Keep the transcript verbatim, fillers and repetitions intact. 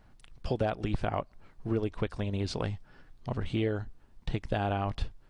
pull that leaf out really quickly and easily. Over here, take that out,